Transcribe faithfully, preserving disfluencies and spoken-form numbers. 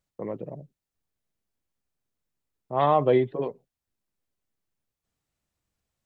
समझ रहा हूँ। हाँ भाई तो